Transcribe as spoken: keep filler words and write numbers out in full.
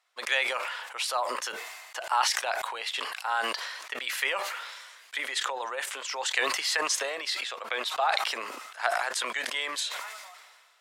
McGregor are starting to, to ask that question, and to be fair, previous caller referenced Ross County. Since then, he, he sort of bounced back and ha- had some good games.